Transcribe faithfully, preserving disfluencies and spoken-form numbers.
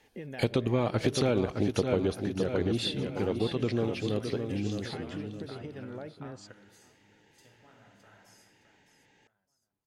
Это два официальных пункта повестки дня комиссии, и работа должна начинаться именно с них.